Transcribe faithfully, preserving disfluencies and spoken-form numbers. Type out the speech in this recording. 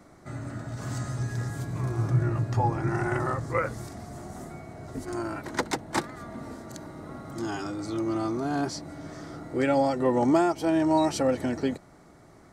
I'm gonna pull in there real quick. Alright. Alright, let's zoom in on this. We don't want Google Maps anymore, so we're just gonna click